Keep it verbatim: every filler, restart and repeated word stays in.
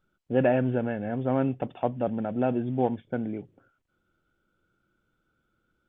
غير ايام زمان. ايام زمان انت بتحضر من قبلها باسبوع مستني اليوم.